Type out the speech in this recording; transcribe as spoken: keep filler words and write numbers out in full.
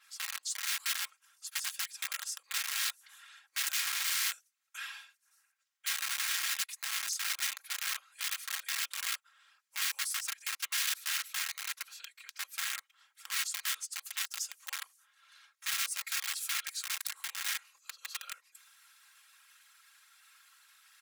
som, som specifikt höra sig med riktningar som man kan göra i alla fall inte då och som sagt inte med för metafysik utan för frågor som helst som förlitar sig på på vad som kallas för liksom intuitioner och sådär.